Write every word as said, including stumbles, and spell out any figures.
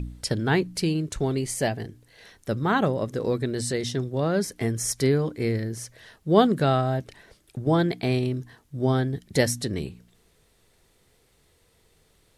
to nineteen twenty-seven. The motto of the organization was and still is one God, one aim, one destiny.